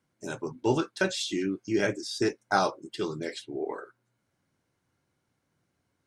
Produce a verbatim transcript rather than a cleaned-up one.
And if a bullet touched you, you had to sit out until the next war.